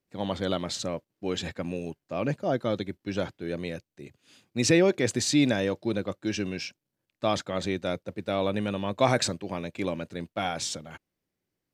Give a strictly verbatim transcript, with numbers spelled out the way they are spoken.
omassa elämässä voisi ehkä muuttaa. On ehkä aika jotenkin pysähtyä ja miettiä. Niin se ei oikeasti siinä ei ole kuitenkaan kysymys taaskaan siitä, että pitää olla nimenomaan kahdeksantuhatta kilometrin päässä